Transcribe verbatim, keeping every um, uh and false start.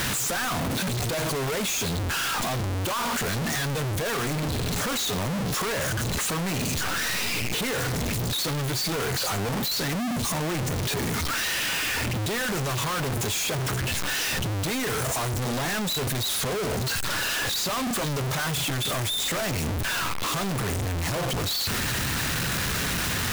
profound declaration of doctrine and a very personal prayer for me. Here, some of its lyrics. I won't sing, I'll read them to you. Dear to the heart of the shepherd, dear are the lambs of his fold. Some from the pastures are straying, hungry and helpless.